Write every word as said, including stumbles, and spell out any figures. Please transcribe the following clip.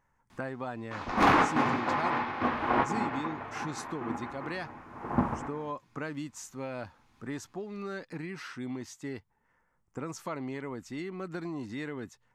Тайваня Си Цзиньпин заявил шестого декабря, что правительство преисполнено решимости трансформировать и модернизировать